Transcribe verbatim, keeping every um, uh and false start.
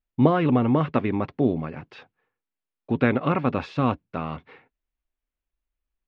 Maailman mahtavimmat puumajat. Kuten arvata saattaa,